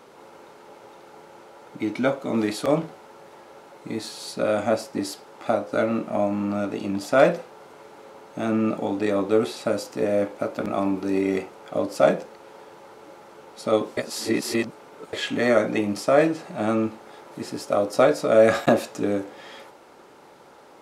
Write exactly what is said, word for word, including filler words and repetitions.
git lock on this one is uh, has this pattern on uh, the inside, and all the others has the pattern on the outside. So it's, it's actually on the inside and this is the outside, so I have to